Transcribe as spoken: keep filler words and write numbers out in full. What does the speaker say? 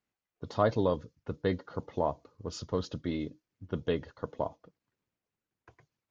The title of "The Big Kerplop" was supposed to be "The Big Kerplop".